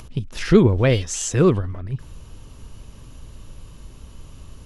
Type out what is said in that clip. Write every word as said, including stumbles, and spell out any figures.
He threw away his silver money.